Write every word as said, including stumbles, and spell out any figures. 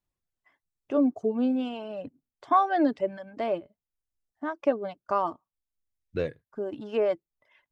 좀 고민이 처음에는 됐는데 생각해 보니까 네. 그 이게